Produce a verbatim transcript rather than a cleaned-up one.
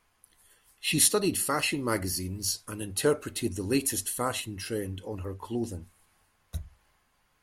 She studied fashion magazines and interpreted the latest fashion trend on her clothing.